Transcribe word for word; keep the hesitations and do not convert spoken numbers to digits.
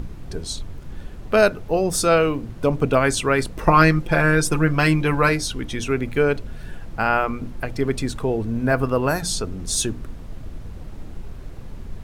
But also Dumper Dice Race, Prime Pairs, the Remainder Race, which is really good. Um, activities called Nevertheless and Super